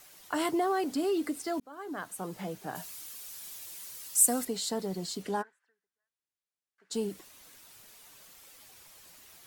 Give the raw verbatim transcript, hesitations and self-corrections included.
I had no idea you could still buy maps on paper. Sophie shuddered as she glanced through the jeep.